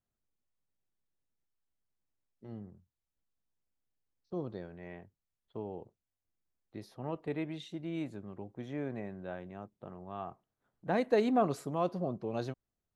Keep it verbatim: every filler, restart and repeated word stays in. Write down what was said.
うん。そうだよね。そう。で、そのテレビシリーズのろくじゅうねんだいにあったのが、だいたい今のスマートフォンと同じ